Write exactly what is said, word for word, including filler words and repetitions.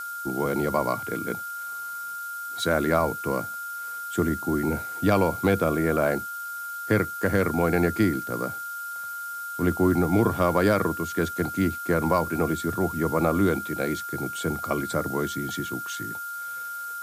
luen ja vavahdellen. Sääli autoa. Se oli kuin jalo metallieläin, herkkä, hermoinen ja kiiltävä. Oli kuin murhaava jarrutus kesken kiihkeän vauhdin olisi ruhjovana lyöntinä iskenyt sen kallisarvoisiin sisuksiin.